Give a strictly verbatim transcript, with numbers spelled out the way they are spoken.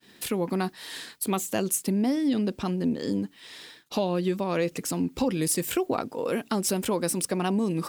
Frågorna som har ställts till mig under pandemin har ju varit liksom policyfrågor. Alltså en fråga som, ska man ha mun,